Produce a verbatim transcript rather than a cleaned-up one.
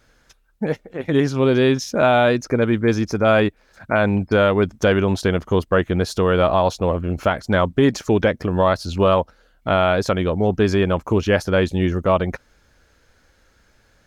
It is what it is. Uh, it's going to be busy today. And uh, with David Ornstein, of course, breaking this story that Arsenal have in fact now bid for Declan Rice as well. Uh, it's only got more busy. And of course, yesterday's news regarding